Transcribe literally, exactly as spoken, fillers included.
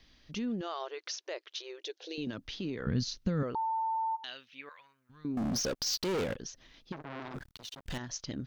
Do not expect you to clean up here as thoroughly as you have your own rooms upstairs, he remarked as she passed him.